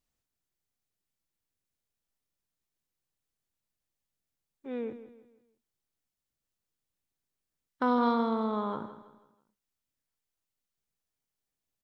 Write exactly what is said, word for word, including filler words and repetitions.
うん。あ